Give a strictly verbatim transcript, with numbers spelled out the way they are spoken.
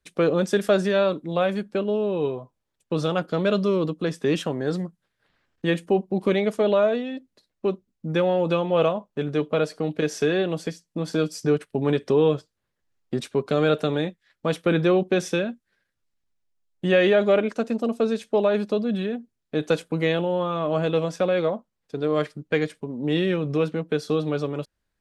Tipo, antes ele fazia live pelo, tipo, usando a câmera do, do PlayStation mesmo. E aí, tipo, o Coringa foi lá e, tipo, deu uma, deu uma moral. Ele deu, parece que um P C, não sei, se- não sei se deu, tipo, monitor e, tipo, câmera também. Mas, tipo, ele deu o P C. E aí agora ele tá tentando fazer, tipo, live todo dia. Ele tá, tipo, ganhando uma, uma relevância legal. Entendeu? Eu acho que pega, tipo, mil, duas mil pessoas, mais ou menos.